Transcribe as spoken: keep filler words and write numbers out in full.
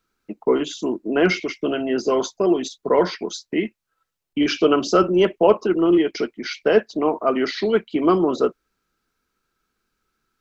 i koji su nešto što nam je zaostalo iz prošlosti i što nam sad nije potrebno ili je čak i štetno, ali još uvek imamo za